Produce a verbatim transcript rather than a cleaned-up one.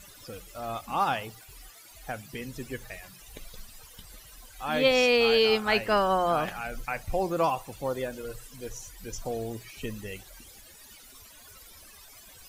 So, uh, I have been to Japan. I, Yay, I, I, Michael! I, I, I pulled it off before the end of this this this whole shindig.